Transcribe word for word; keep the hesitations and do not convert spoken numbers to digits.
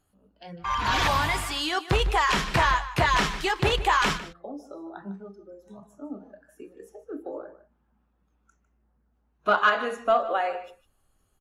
And I wanna see you peacock, cock, cock, you peacock. Also, I'm going to birth more soon. I can see what it's happened for. But I just felt like